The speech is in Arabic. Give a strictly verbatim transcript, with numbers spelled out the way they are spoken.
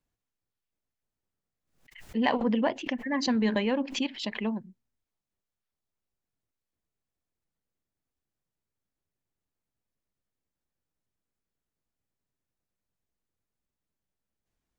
لا، ودلوقتي كمان عشان بيغيروا كتير في شكلهم.